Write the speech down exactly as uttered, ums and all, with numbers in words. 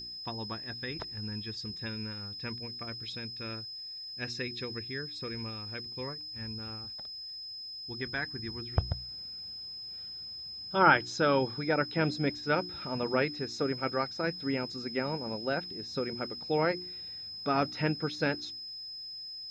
followed by F eight, and then just some ten point five percent uh, S H over here, sodium uh, hypochlorite, and uh, we'll get back with you. Alright, so we got our chems mixed up. On the right is sodium hydroxide, three ounces a gallon. On the left is sodium hypochlorite, about ten percent